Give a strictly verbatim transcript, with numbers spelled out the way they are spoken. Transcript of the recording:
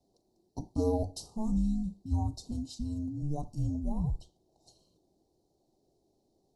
about turning your attention more inward